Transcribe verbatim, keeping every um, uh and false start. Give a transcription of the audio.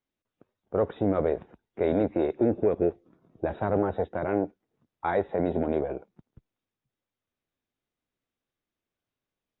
Próxima vez que inicie un juego, las armas estarán a ese mismo nivel.